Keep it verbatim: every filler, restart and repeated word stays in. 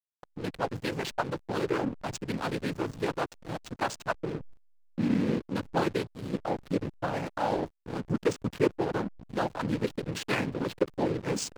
Stellen durchgedrungen ist.